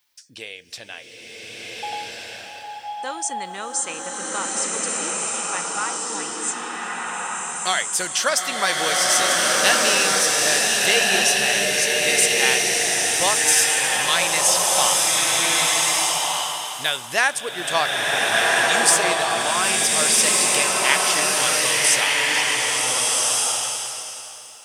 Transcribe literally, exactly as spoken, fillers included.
game tonight. Those in the know say that the Bucks will defeat the Heat by five points. All right, so trusting my voice assistant, that means that Vegas has this at Bucks minus five. Now that's what you're talking about. You say that lines are set to get action on both sides.